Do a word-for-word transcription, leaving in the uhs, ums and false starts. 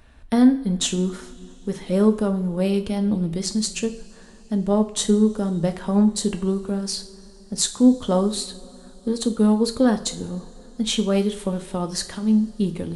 And, in truth, with Hale going away again on a business trip, and Bob too gone back home to the bluegrass, and school closed, the little girl was glad to go, and she waited for her father's coming eagerly.